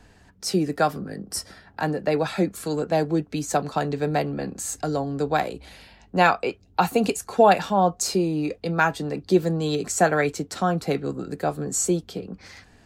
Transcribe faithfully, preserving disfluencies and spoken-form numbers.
to the government, and that they were hopeful that there would be some kind of amendments along the way. Now, it, I think it's quite hard to imagine that, given the accelerated timetable that the government's seeking,